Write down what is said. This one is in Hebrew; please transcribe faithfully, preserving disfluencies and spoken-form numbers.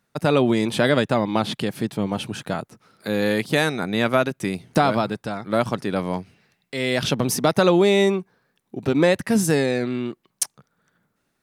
הלווין, שאגב הייתה ממש כיפית וממש מושקעת. כן, אני עבדתי. אתה עבדת. לא יכולתי לבוא. עכשיו, במסיבת הלווין, הוא באמת כזה...